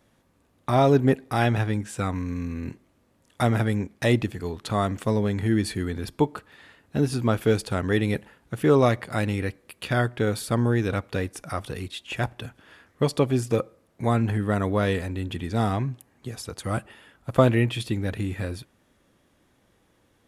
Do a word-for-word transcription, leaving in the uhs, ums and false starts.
I'll admit I'm having some... I'm having a difficult time following who is who in this book, and this is my first time reading it. I feel like I need a character summary that updates after each chapter. Rostov is the one who ran away and injured his arm. Yes, that's right. I find it interesting that he has